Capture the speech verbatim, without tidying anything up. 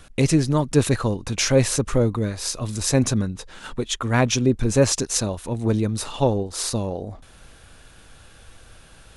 It is not difficult to trace the progress of the sentiment which gradually possessed itself of William's whole soul.